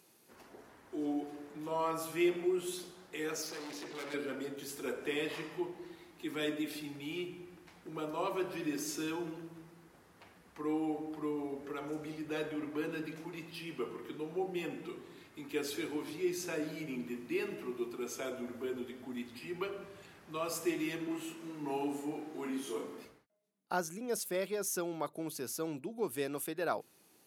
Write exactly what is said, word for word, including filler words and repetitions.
O, nós vimos esse, esse planejamento estratégico que vai definir uma nova direção para a mobilidade urbana de Curitiba, porque no momento em que as ferrovias saírem de dentro do traçado urbano de Curitiba, nós teremos um novo horizonte. As linhas férreas são uma concessão do governo federal.